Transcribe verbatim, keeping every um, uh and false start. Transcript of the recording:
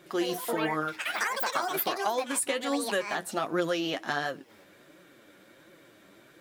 for, uh, for all of the schedules, that that's not really uh,